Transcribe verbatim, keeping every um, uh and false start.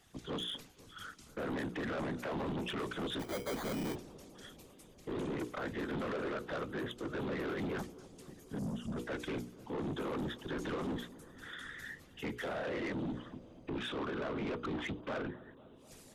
Nosotros realmente lamentamos mucho lo que nos está pasando. Eh, ayer en hora de la tarde, después de mediodía, tenemos un ataque con drones, tres drones, que caen sobre la vía principal